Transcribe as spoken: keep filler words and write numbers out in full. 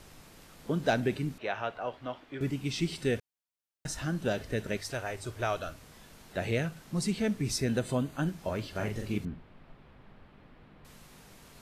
Und dann beginnt Gerhard auch noch über die Geschichte, das Handwerk der Drechslerei zu plaudern. Daher muss ich ein bisschen davon an euch weitergeben.